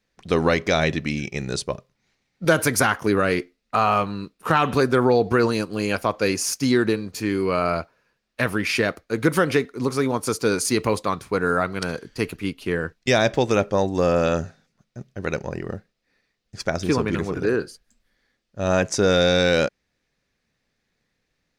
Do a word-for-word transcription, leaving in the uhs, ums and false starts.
the right guy to be in this spot. That's exactly right. Um, crowd played their role brilliantly. I thought they steered into uh, every ship. A good friend Jake, it looks like he wants us to see a post on Twitter. I'm going to take a peek here. Yeah, I pulled it up. I'll, uh, I read it while you were expounding. So let me know what it is. Uh, it's a